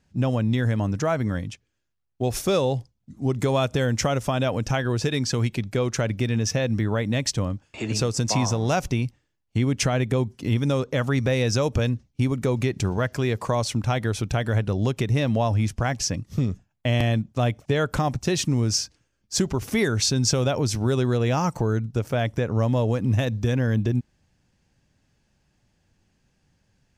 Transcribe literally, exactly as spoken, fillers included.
no one near him on the driving range. Well, Phil would go out there and try to find out when Tiger was hitting so he could go try to get in his head and be right next to him. And so since bombs. he's a lefty, he would try to go, even though every bay is open, he would go get directly across from Tiger, so Tiger had to look at him while he's practicing. Hmm. And like their competition was super fierce, and so that was really, really awkward, the fact that Romo went and had dinner and didn't